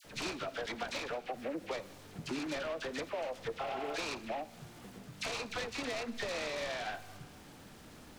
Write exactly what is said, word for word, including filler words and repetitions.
viva per rimanere ovunque minerò delle cose, parleremo, e il Presidente